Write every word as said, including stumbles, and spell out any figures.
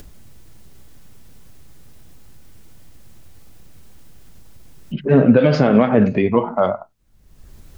ده مثلا واحد بيروح